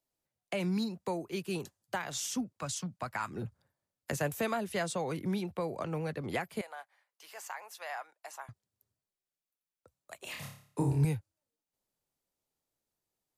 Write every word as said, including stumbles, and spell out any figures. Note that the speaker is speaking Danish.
er i min bog ikke en, der er super, super gammel. Altså en femoghalvfjerds-årig i min bog, og nogle af dem, jeg kender, de kan sagtens være, altså, ja, unge.